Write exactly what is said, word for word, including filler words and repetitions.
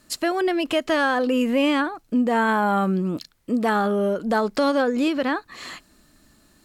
Es veu una miqueta la idea de, del, del to del llibre